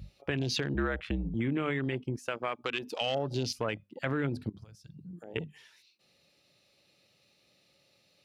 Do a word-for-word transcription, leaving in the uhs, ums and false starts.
in a certain direction. You know you're making stuff up, but it's all just like everyone's complicit, right?